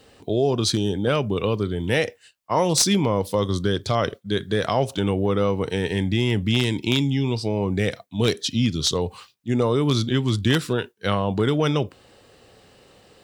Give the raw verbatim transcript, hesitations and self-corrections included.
orders here and there, but other than that, I don't see motherfuckers that tight that that often or whatever, and, and then being in uniform that much either. So you know, it was it was different, um, but it wasn't no.